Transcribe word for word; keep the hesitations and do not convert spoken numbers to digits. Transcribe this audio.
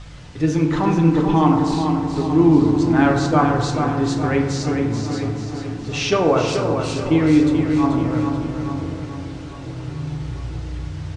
It is incumbent upon us, the rulers and aristocracy of this great city, to show ourselves superior to economy.